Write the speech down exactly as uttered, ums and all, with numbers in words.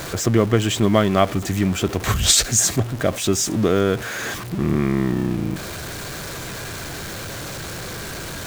Jak sobie obejrzeć normalnie na Apple T V, muszę to puszczać z Maca przez... E, mm,